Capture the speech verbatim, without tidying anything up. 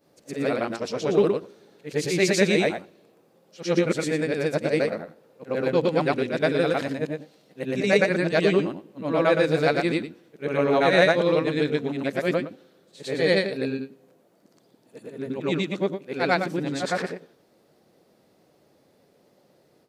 Este diagrama es seguro. Que se sigue ahí. Soy el presidente de esta diagrama. Lo que todo cambia es la gente. El diagrama ya yo no, no lo hablaré desde aquí, pero lo hablaré de todos los medios de comunicación. Se ve el lo político, el mensaje